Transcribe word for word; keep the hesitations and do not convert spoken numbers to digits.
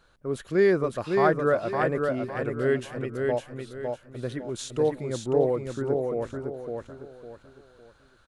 It was clear that the Hydra of Anarchy had emerged from its box, and that it was stalking abroad through the quarter.